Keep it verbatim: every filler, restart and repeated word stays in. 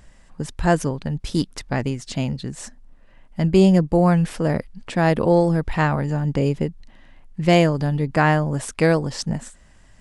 was puzzled and piqued by these changes, and being a born flirt, tried all her powers on David, veiled under guileless girlishness.